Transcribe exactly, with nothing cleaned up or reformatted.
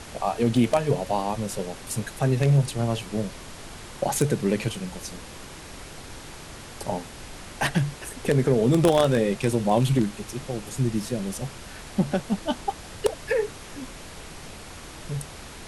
아 여기 빨리 와봐 하면서 막 무슨 급한 일 생긴 것처럼 해가지고 왔을 때 놀래켜주는 거지. 어. 걔는 그럼 오는 동안에 계속 마음 졸이고 있겠지? 어 무슨 일이지 하면서.